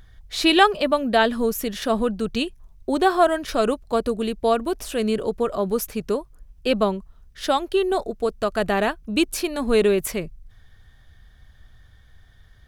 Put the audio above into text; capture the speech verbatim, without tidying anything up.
শিলং এবং ডালহৌসির শহর দুটি উদাহরণস্বরূপ কতগুলি পর্বতশ্রেণীর ওপর অবস্থিত এবং সংকীর্ণ উপত্যকা দ্বারা বিচ্ছিন্ন হয়ে রয়েছে।